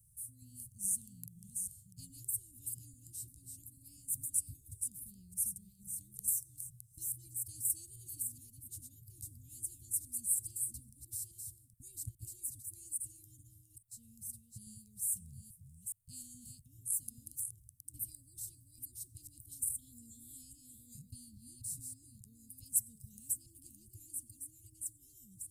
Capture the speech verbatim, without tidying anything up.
free zones. And we also invite your worship in whatever way is most comfortable for you. So during the service, feel free to stay seated if you'd like, but you're welcome to rise with us when we stand to worship. Raise your hands to praise God. Just be yourself. And also, if you're worship, worshiping with us online, whether it be YouTube or Facebook Live, we want to give you guys a good morning as well.